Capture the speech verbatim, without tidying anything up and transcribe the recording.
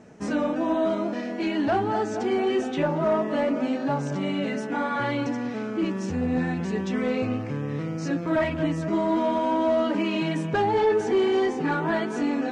So he lost his job and he lost his mind. He turned to drink to break his fall. He spends his nights in the